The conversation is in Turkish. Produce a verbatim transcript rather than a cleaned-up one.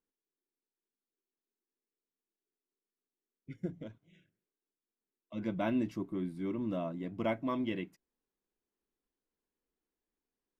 Aga ben de çok özlüyorum da ya bırakmam gerekti.